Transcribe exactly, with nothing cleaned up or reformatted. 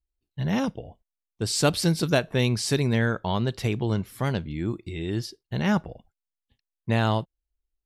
An apple. The substance of that thing sitting there on the table in front of you is an apple. Now,